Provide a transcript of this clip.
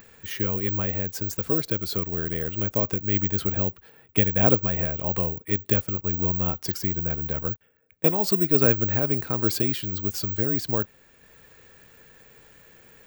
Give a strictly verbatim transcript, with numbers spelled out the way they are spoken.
show in my head since the first episode where it aired, and I thought that maybe this would help get it out of my head, although it definitely will not succeed in that endeavor. And also because I've been having conversations with some very smart